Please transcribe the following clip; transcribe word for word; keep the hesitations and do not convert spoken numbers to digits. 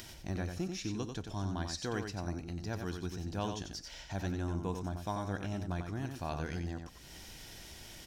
and I think she looked upon my storytelling endeavors with indulgence, having known both my father and my grandfather in their